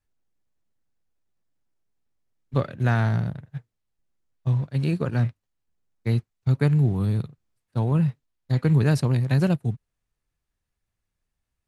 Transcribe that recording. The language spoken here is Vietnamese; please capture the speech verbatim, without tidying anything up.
Gọi là ờ, anh nghĩ gọi là cái thói quen ngủ xấu này, cái thói quen ngủ rất là xấu này đang rất là phổ